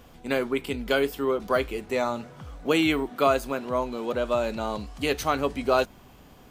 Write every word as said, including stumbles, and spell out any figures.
you know, we can go through it, break it down, where you guys went wrong or whatever, and um, yeah, try and help you guys.